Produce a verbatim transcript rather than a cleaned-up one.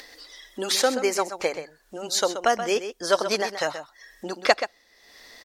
Nous sommes des antennes, nous ne sommes pas des ordinateurs. Nous captons